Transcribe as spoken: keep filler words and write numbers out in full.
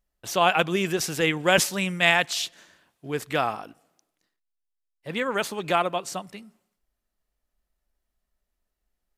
So I, I believe this is a wrestling match with God. Have you ever wrestled with God about something?